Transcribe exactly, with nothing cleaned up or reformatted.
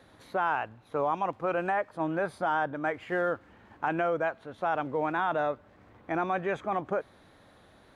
side. So I'm gonna put an X on this side to make sure I know that's the side I'm going out of. And I'm just gonna put